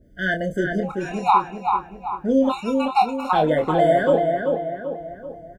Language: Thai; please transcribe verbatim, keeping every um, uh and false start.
อ่านหนังสือพิมพ์งูงูข่าวใหญ่ไปแล้ว